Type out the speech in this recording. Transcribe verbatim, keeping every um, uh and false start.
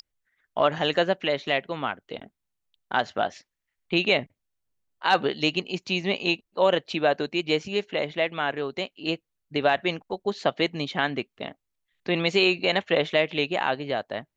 और हल्का सा फ्लैश लाइट को मारते हैं आसपास। ठीक है। अब लेकिन इस चीज में एक और अच्छी बात होती है, जैसे ये फ्लैश लाइट मार रहे होते हैं एक दीवार पे इनको कुछ सफेद निशान दिखते हैं, तो इनमें से एक है ना फ्लैश लाइट लेके आगे जाता है